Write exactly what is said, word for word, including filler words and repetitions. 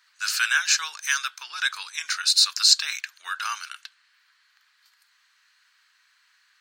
The financial and the political interests of the state were dominant.